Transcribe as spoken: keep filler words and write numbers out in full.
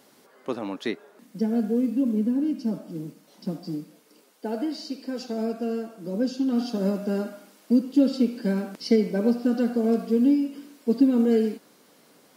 প্রধানমন্ত্রী যারা দরিদ্র মেধাবী ছাত্র ছাত্রী তাদের শিক্ষা সহায়তা, গবেষণা সহায়তা, উচ্চ শিক্ষা সেই ব্যবস্থাটা করার জন্যই প্রথমে আমরা এই